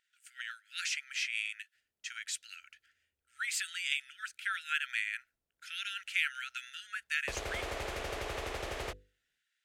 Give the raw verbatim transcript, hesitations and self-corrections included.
for your washing machine to explode. Recently, a North Carolina man caught on camera the moment that his